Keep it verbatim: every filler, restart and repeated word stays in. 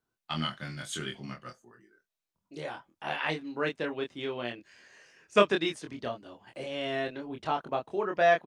I'm not gonna necessarily hold my breath for it either. Yeah, I, I'm right there with you. And something needs to be done though. And we talk about quarterback.